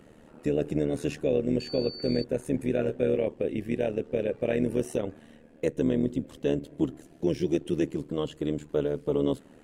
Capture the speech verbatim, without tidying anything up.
Tê-lo aqui na nossa escola, numa escola que também está sempre virada para a Europa e virada para, para a inovação, é também muito importante porque conjuga tudo aquilo que nós queremos para, para o nosso